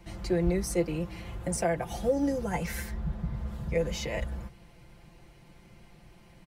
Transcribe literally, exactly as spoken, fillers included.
to a new city and started a whole new life. You're the shit.